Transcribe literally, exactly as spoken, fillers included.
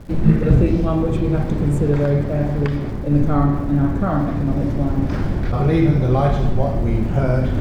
A thing one which we have to consider very carefully in the current in our current economic climate. I believe in the light of what we've heard